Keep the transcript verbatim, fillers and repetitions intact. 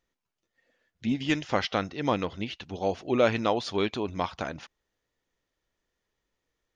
Vivien verstand immer noch nicht, worauf Ulla hinaus wollte und machte ein